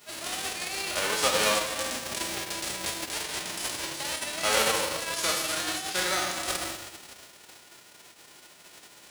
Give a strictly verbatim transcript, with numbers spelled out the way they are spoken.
Hey, what's up, y'all?